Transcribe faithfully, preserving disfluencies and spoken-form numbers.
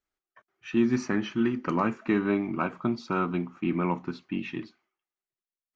She is essentially the life-giving, life-conserving female of the species.